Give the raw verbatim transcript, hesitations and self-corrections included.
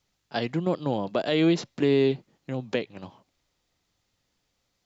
I do not know ah but I always play you know back you know